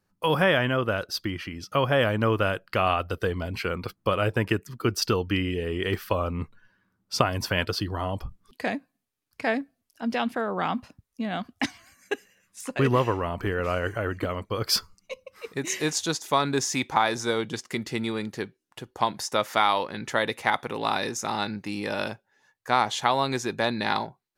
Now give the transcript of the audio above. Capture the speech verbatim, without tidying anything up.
oh, hey, I know that species. Oh, hey, I know that god that they mentioned. But I think it could still be a, a fun science fantasy romp. Okay. Okay. I'm down for a romp, you know. So. We love a romp here at I, I Read Comic Books. It's it's just fun to see Paizo just continuing to, to pump stuff out and try to capitalize on the, uh, gosh, how long has it been now?